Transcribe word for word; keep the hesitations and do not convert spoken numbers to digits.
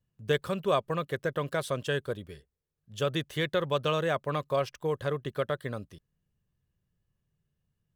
ଦେଖନ୍ତୁ ଆପଣ କେତେ ଟଙ୍କା ସଞ୍ଚୟ କରିବେ, ଯଦି ଥିଏଟର ବଦଳରେ ଆପଣ କଷ୍ଟକୋ ଠାରୁ ଟିକଟ କିଣନ୍ତି ।